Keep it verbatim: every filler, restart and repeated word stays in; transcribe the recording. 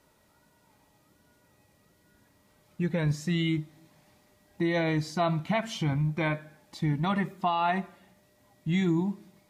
You can see there is some caption that to notify you